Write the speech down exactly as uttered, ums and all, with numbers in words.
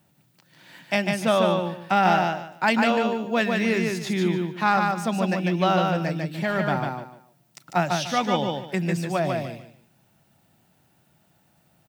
And, and so uh, I know what it is to have someone that you love and that you care about uh, struggle in this way.